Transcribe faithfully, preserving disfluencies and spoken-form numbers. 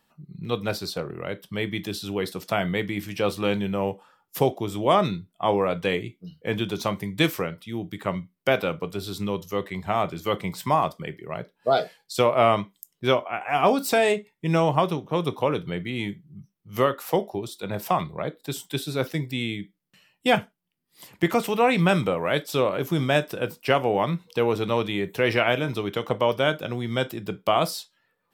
not necessary, right? Maybe this is a waste of time. Maybe if you just learn, you know, focus one hour a day and do something different, you will become better. But this is not working hard; it's working smart, maybe, right? Right. So, um, so I, I would say, you know, how to how to call it? Maybe work focused and have fun, right? This this is, I think, the yeah. Because what I remember, right? So if we met at Java One, there was, you know, the Treasure Island, so we talk about that, and we met in the bus.